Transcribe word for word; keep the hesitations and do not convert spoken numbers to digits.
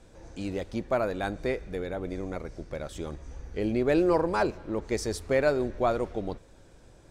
y de aquí para adelante deberá venir una recuperación. El nivel normal, lo que se espera de un cuadro como